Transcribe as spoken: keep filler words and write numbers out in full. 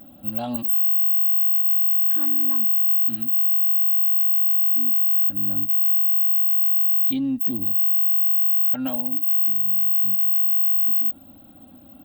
看浪，看浪，嗯，嗯，看浪。Kintu, kanau, apa ni kintu tu? Acha.